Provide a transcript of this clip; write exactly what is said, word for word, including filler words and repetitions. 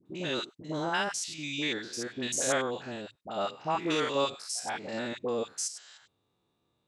you know, in the last few years, there have been several kind of uh, popular books, academic books,